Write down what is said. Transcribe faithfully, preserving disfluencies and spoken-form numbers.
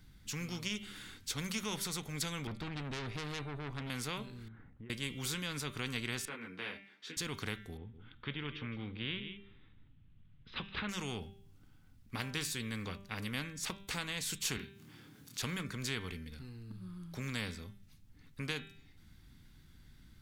중국이 전기가 없어서 공장을 못 돌린다고 헤헤호호 하면서 음. 얘기 웃으면서 그런 얘기를 했었는데 실제로 그랬고, 그 뒤로 중국이 석탄으로 만들 수 있는 것 아니면 석탄의 수출 전면 금지해버립니다. 음. 국내에서. 근데